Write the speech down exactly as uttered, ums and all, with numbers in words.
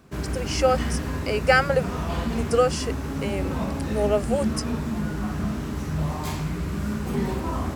יש דרישות גם לדרוש מעורבות